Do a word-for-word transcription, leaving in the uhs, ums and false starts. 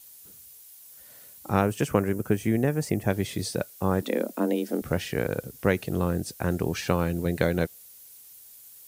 I was just wondering, because you never seem to have issues that I do, uneven pressure, breaking lines and or shine when going over.